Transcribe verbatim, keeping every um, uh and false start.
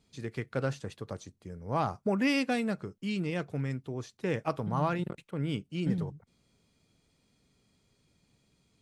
で結果出した人たちっていうのは、もう例外なくいいねやコメントをして、あと周りの人にいいねとか、